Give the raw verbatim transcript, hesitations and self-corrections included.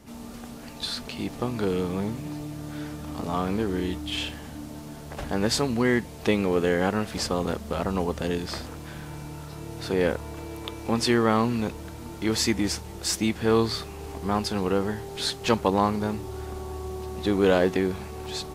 Just keep on going along the ridge. And there's some weird thing over there. I don't know if you saw that, but I don't know what that is. So yeah, once you're around, you'll see these steep hills, mountain, whatever. Just jump along them. Do what I do. Just